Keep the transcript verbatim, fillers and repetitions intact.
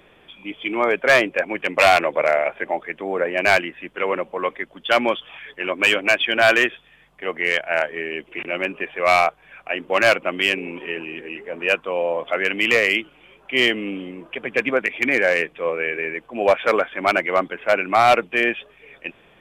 diecinueve treinta, es muy temprano para hacer conjetura y análisis, pero bueno, por lo que escuchamos en los medios nacionales, creo que eh, finalmente se va a imponer también el, el candidato Javier Milei. ¿Qué, qué expectativa te genera esto de, de, de cómo va a ser la semana que va a empezar el martes?